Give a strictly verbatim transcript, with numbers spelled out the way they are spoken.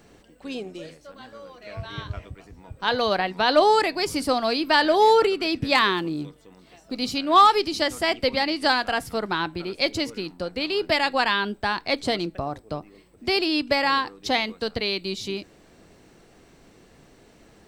Quindi allora il valore, questi sono i valori dei piani. Qui dice i nuovi diciassette piani zona trasformabili e c'è scritto delibera quaranta e c'è l'importo. Delibera centotredici.